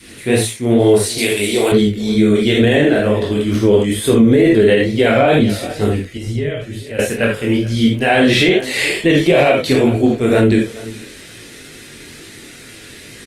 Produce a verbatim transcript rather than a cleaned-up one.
Situation en Syrie, en Libye, au Yémen, à l'ordre du jour du sommet de la Ligue arabe. Il se tient depuis hier jusqu'à cet après-midi à Alger. La Ligue arabe qui regroupe vingt-deux